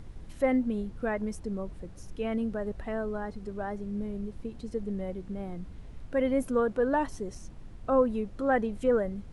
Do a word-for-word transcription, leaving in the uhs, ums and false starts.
"Defend me!" cried Mister Mogford, scanning by the pale light of the rising moon the features of the murdered man. "But it is Lord Bellasis! Oh, you bloody villain!